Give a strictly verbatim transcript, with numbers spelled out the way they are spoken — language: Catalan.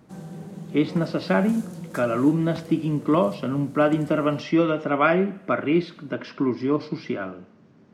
És necessari que l'alumne estigui inclòs en un pla d'intervenció de treball per risc d'exclusió social.